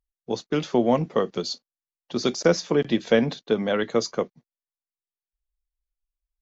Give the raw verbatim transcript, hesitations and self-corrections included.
was built for one purpose: to successfully defend the America's Cup.